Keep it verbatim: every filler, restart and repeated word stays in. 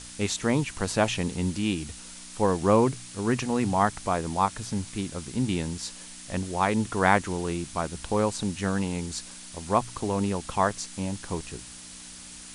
A strange procession indeed, for a road originally marked by the moccasined feet of Indians and widened gradually by the toilsome journeyings of rough colonial carts and coaches.